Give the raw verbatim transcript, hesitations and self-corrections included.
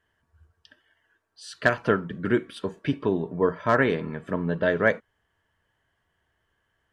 Scattered groups of people were hurrying from the direction.